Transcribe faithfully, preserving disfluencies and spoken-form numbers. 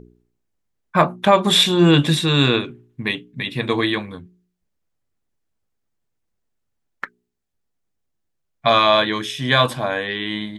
它它不是就是每每天都会用的。呃，有需要才